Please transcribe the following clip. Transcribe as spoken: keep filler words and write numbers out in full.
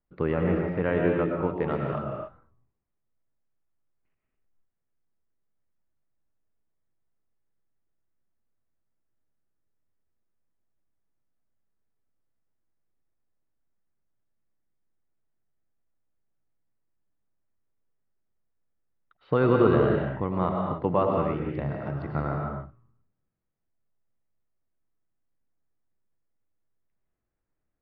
と辞めさせられる学校ってなんだ。そういうことじゃない。これまあ言葉遊びみたいな感じかな。